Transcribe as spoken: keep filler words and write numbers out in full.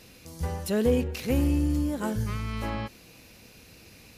te l'écrire.